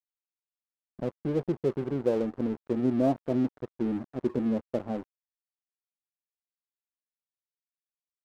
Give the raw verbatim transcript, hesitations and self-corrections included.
Mae'r prif effeithiau difrifol yn cynnwys benlinau gan nicotin a dibyniaeth barhaus.